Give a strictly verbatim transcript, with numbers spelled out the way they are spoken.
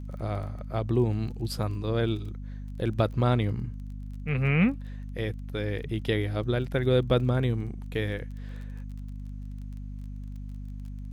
a, a Bloom usando el, el Batmanium. Uh-huh. Este, y quería hablarte algo del Batmanium, que